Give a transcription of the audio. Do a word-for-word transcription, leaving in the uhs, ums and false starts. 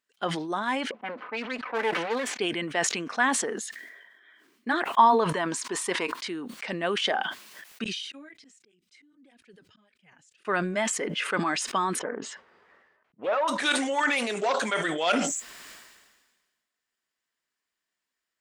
of live and pre-recorded real estate investing classes, not all of them specific to Kenosha. Be sure to stay tuned after the podcast for a message from our sponsors. Well, good morning and welcome, everyone.